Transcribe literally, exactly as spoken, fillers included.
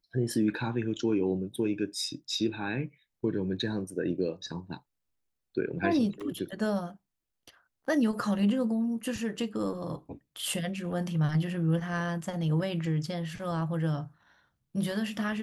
类似于咖啡和桌游，我们做一个棋棋牌，或者我们这样子的一个想法。对，我们还是那你不觉得？那你有考虑这个工，就是这个选址问题吗？就是比如他在哪个位置建设啊，或者你觉得是他是